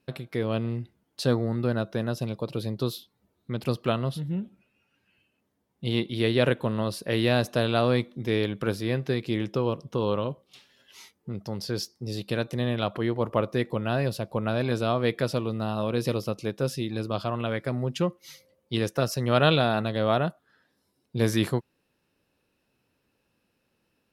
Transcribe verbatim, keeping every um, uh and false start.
que quedó en segundo en Atenas en el cuatrocientos metros planos. Uh-huh. Y, y ella reconoce, ella está al lado de, del presidente, de Kirill Todorov. Entonces ni siquiera tienen el apoyo por parte de CONADE. O sea, CONADE les daba becas a los nadadores y a los atletas y les bajaron la beca mucho. Y esta señora, la Ana Guevara, les dijo